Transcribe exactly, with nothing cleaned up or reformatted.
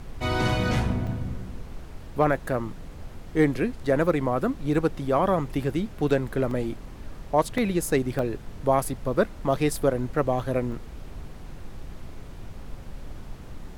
வணக்கம். இன்று ஜனவரி மாதம் இருபத்தி ஆறாம் திகதி புதன்கிழமை. ஆஸ்திரேலிய செய்திகள் வாசிப்பவர் மகேஸ்வரன் பிரபாகரன்.